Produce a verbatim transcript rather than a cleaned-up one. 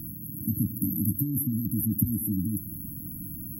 The case of representation